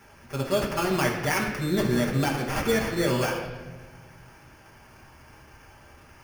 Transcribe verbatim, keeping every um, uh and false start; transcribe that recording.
For the first time, my damn commitment has mattered scarcely a rap.